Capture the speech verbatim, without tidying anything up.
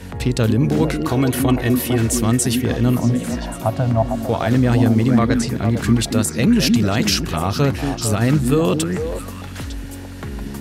Peter Limburg, kommend von N vierundzwanzig. Wir erinnern uns, hatte noch vor einem Jahr hier im Medienmagazin angekündigt, dass Englisch die Leitsprache sein wird.